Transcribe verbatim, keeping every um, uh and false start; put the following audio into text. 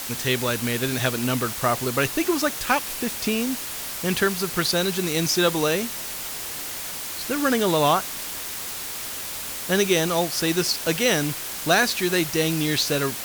the table I'd made. I didn't have it numbered properly, but I think it was like top fifteen in terms of percentage in the N C double A. So they're running a lot. And again, I'll say this again, last year they dang near set a